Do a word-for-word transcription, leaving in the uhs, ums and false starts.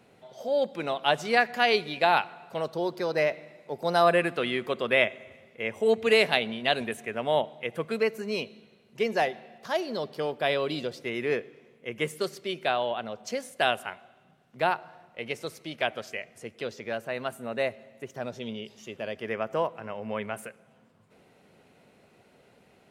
ホープのアジア会議がこの東京で行われるということで、えー、ホープ礼拝になるんですけども、えー、特別に現在タイの教会をリードしている、えー、ゲストスピーカーをあのチェスターさんが、えー、ゲストスピーカーとして説教してくださいますので、ぜひ楽しみにしていただければとあの思います。